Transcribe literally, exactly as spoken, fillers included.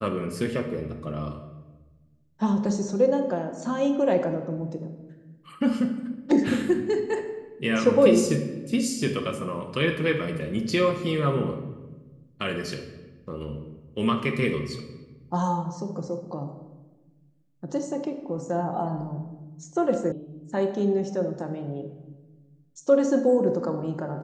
多分数百円だから、あ、私、それなんかさんいぐらいかなと思ってた。いや、もうティッしょぼい。シュ、ティッシュとかそのトイレットペーパーみたいな日用品はもう、あれでしょ。その、おまけ程度でしょ。ああ、そっかそっか。私さ、結構さ、あの、ストレス、最近の人のために、ストレスボールとかもいいかな